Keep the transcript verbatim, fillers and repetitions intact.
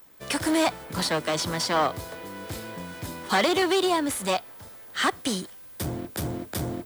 いっきょくめご紹介しましょう。ファレル・ウィリアムスでハッピー。